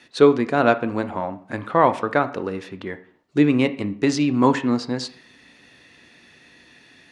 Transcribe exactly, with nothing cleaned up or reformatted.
So they got up and went home, and Carl forgot the lay figure, leaving it in busy motionlessness